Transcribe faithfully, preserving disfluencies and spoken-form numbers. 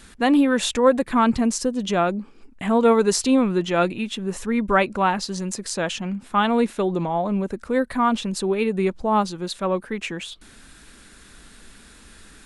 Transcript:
Then he restored the contents to the jug, held over the steam of the jug each of the three bright glasses in succession, finally filled them all, and with a clear conscience awaited the applause of his fellow creatures.